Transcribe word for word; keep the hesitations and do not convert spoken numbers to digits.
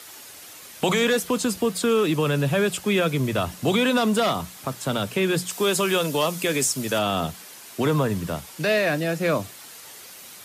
목요일의 스포츠 스포츠, 이번에는 해외 축구 이야기입니다. 목요일의 남자 박찬아 케이비에스 축구 해설위원과 함께하겠습니다. 오랜만입니다. 네, 안녕하세요.